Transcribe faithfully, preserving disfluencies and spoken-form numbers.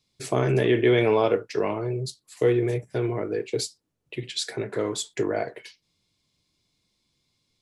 Find that you're doing a lot of drawings before you make them, or they just you just kind of go direct?